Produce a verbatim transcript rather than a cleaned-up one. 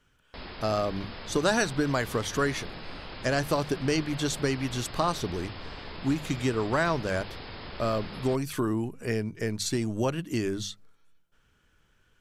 Um, so that has been my frustration. And I thought that maybe, just maybe, just possibly, we could get around that, uh, going through and, and seeing what it is